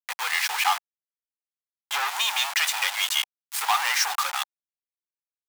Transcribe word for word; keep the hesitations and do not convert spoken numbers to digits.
多人受伤。有匿名知情人预计，死亡人数可能